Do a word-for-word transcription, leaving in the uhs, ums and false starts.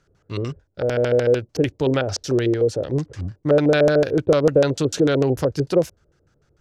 Mm. Eh, triple mastery och så. Mm. Men eh, utöver den så skulle jag nog faktiskt dra